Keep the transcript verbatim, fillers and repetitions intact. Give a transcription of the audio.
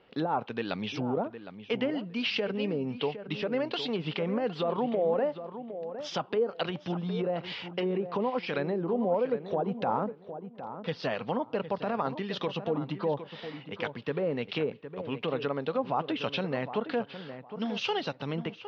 l'arte della misura e del discernimento. Discernimento significa in mezzo al rumore saper ripulire e riconoscere nel rumore le qualità che servono per portare avanti il discorso politico. E capite bene che, dopo tutto il ragionamento che ho fatto, i social network non sono esattamente